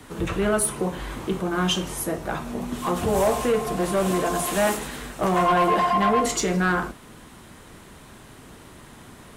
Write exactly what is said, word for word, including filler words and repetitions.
pri prilasku i ponašati se tako. Ali to opet, bez obzira na sve, ovaj, ne utiče na